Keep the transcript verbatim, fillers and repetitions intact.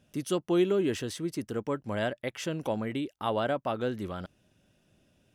तिचो पयलो यशस्वी चित्रपट म्हळ्यार ऍक्शन कॉमेडी आवारा पागल दीवाना.